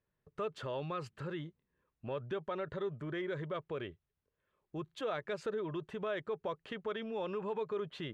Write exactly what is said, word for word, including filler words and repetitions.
ଗତ ଛଅ ମାସ ଧରି ମଦ୍ୟପାନଠାରୁ ଦୂରେଇ ରହିବା ପରେ, ଉଚ୍ଚ ଆକାଶରେ ଉଡ଼ୁଥିବା ଏକ ପକ୍ଷୀ ପରି ମୁଁ ଅନୁଭବ କରୁଛି।